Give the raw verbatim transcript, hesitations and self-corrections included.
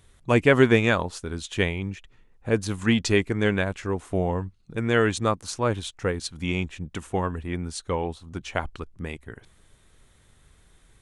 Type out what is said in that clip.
Like everything else that has changed, heads have retaken their natural form, and there is not the slightest trace of the ancient deformity in the skulls of the chaplet makers.